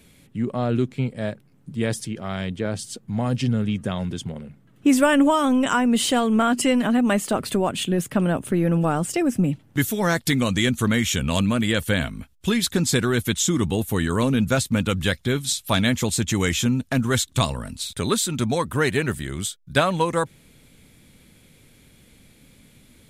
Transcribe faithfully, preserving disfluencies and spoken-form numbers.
you are looking at the S T I just marginally down this morning. He's Ryan Huang. I'm Michelle Martin. I'll have my stocks to watch list coming up for you in a while. Stay with me. Before acting on the information on Money F M, please consider if it's suitable for your own investment objectives, financial situation, and risk tolerance. To listen to more great interviews, download our